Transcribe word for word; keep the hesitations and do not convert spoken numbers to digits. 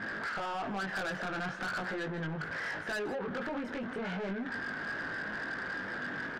for my fellow Southerner stuck up here with minimal. So what, before we speak to him,